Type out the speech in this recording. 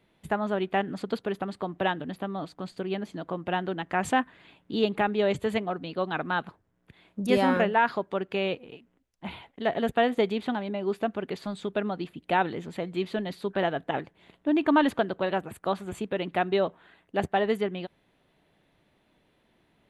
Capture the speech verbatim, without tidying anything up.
Estamos ahorita nosotros, pero estamos comprando, no estamos construyendo, sino comprando una casa y en cambio este es en hormigón armado. Y es un Ya. relajo porque eh, la- las paredes de gypsum a mí me gustan porque son súper modificables, o sea, el gypsum es súper adaptable. Lo único malo es cuando cuelgas las cosas así, pero en cambio las paredes de hormigón